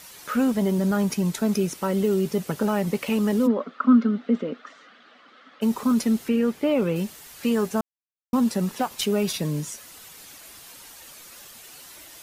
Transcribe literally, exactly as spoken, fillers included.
proven in the nineteen twenties by Louis de Broglie, and became a law of quantum physics. In quantum field theory, fields are quantum fluctuations.